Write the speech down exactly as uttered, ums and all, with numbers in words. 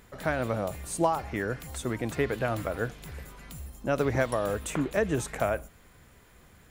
kind of a slot here so we can tape it down better. Now that we have our two edges cut,